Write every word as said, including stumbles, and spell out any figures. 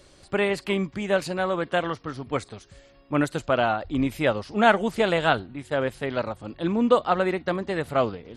es que impida al Senado vetar los presupuestos. Bueno, esto es para iniciados. Una argucia legal, dice A B C y La Razón. El Mundo habla directamente de fraude.